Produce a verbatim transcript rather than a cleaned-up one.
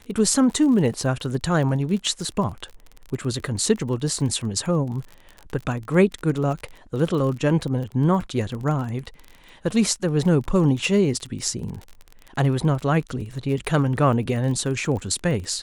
It was some two minutes after the time when he reached the spot, which was a considerable distance from his home, but by great good luck the little old gentleman had not yet arrived. At least there was no pony chaise to be seen, and it was not likely that he had come and gone again in so short a space.